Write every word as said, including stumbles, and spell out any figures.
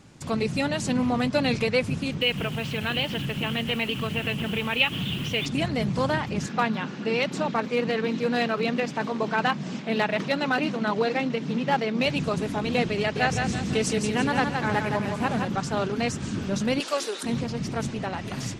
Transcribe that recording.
Condiciones en un momento en el que déficit de profesionales, especialmente médicos de atención primaria, se extiende en toda España. De hecho, a partir del veintiuno de noviembre está convocada en la región de Madrid una huelga indefinida de médicos de familia y pediatras que se unirán a la, a la que comenzaron el pasado lunes los médicos de urgencias extrahospitalarias.